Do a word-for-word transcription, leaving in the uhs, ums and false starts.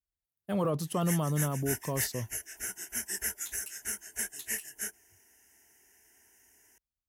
E nwere ọtụtụ anụmanụ na-agba oke ọsọ.